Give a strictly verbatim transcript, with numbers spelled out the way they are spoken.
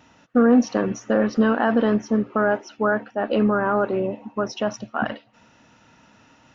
For instance, there is no evidence in Porret's work that amorality was justified.